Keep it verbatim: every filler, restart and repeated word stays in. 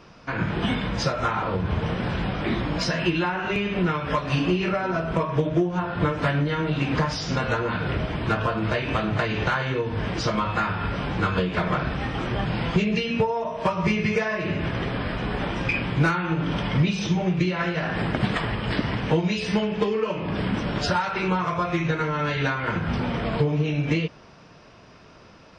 sa tao. Sa ilalim ng pag-iiral at pagbubuhat ng kanyang likas na dangal, na pantay-pantay tayo sa mata na may kapal. Hindi po pagbibigay ng mismong biyaya o mismong tulong sa ating mga kapatid na nangangailangan, kung hindi